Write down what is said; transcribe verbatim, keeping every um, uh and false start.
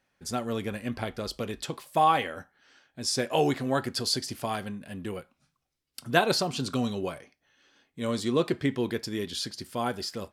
It's not really going to impact us, but it took fire and say, oh, we can work until sixty-five and, and do it. That assumption is going away. You know, as you look at people who get to the age of sixty-five, they still